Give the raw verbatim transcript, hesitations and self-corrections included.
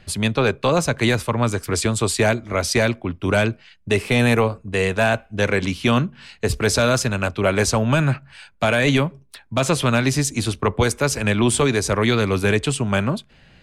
conocimiento de todas aquellas formas de expresión social, racial, cultural, de género, de edad, de religión, expresadas en la naturaleza humana. Para ello, basa su análisis y sus propuestas en el uso y desarrollo de los derechos humanos